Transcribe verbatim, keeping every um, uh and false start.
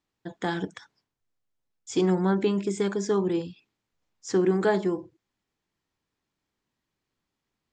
la tarta, sino más bien que sea que sobre, sobre un gallo.